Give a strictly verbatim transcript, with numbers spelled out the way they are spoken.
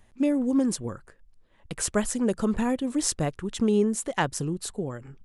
mere woman's work, expressing the comparative respect which means the absolute scorn.